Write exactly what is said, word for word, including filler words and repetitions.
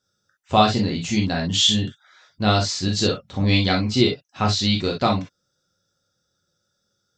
发现了一具男尸。那死者同源阳介，他是一个当